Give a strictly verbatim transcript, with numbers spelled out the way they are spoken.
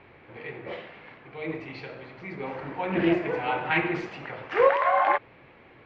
There you go. You're buying a t-shirt. Would you please welcome on the bass guitar, Angus Ticker.